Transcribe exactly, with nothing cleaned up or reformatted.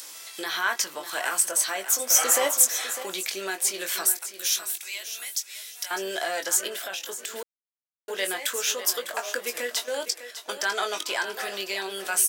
Eine harte Woche. Erst das Heizungsgesetz, wo die Klimaziele fast geschafft werden mit. Dann äh, das Infrastruktur, wo der Naturschutz rückabgewickelt wird. Und dann auch noch die Ankündigung, was